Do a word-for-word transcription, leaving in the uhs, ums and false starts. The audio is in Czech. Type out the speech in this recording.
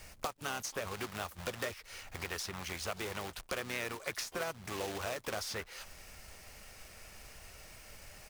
patnáctého dubna v Brdech, kde si můžeš zaběhnout premiéru extra dlouhé trasy.